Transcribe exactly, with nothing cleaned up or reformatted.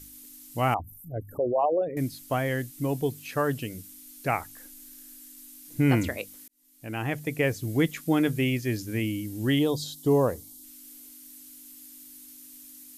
Wow, a koala-inspired mobile charging dock. Hmm. That's right. And I have to guess which one of these is the real story.